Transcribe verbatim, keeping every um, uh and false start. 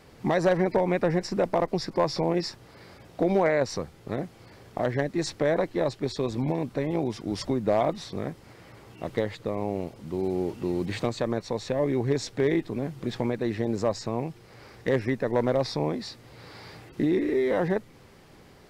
Mas eventualmente a gente se depara com situações como essa, né? A gente espera que as pessoas mantenham os, os cuidados, né? A questão do, do distanciamento social e o respeito, né? Principalmente a higienização, evite aglomerações e a gente